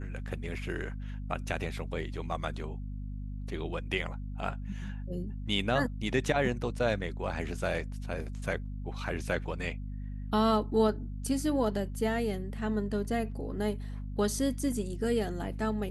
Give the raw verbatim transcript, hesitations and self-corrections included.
呢，肯定是啊，家庭生活也就慢慢就这个稳定了啊。嗯，你呢？你的家人都在美国，还是在在在还是在国内？呃，我其实我的家人他们都在国内，我是自己一个人来到美。